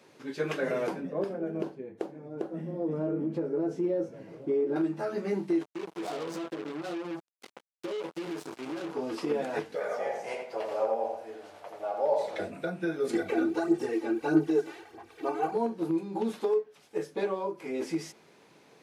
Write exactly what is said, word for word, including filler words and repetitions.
Escuchando la grabación toda la noche. No, muchas gracias. Eh, lamentablemente, se ha terminado. Todo tiene su final, como decía Héctor, Héctor la voz, la voz. Cantante de los cantantes. Cantante de cantantes. Don Ramón, pues un gusto. Espero que sí.